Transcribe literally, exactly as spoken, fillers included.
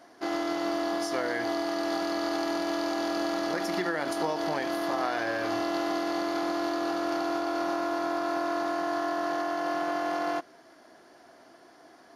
So I like to keep it around twelve point five.